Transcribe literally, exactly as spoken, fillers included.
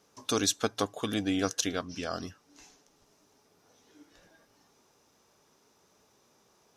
rispetto a quelli degli altri gabbiani.